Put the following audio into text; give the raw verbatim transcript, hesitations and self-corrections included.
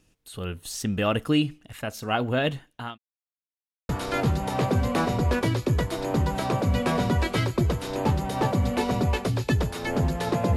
sort of symbiotically, if that's the right word. Um,